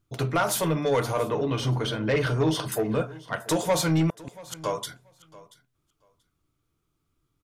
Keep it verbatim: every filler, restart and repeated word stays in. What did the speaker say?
Op de plaats van de moord hadden de onderzoekers een lege huls gevonden, maar toch was er niemand geschoten.